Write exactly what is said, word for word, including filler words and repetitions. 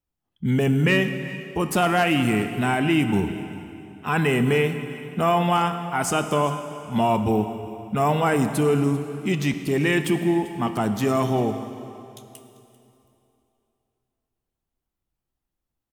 Mmemme pụtara ìhè n'ala Igbo a na-eme n'ọnwa asatọ ma ọ bụ n'ọnwa itoolu iji kelee Chukwu maka ji ọhụụ.